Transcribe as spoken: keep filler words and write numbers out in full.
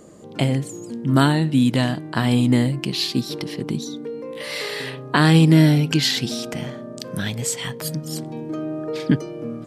es mal wieder eine Geschichte für dich. Eine Geschichte meines Herzens.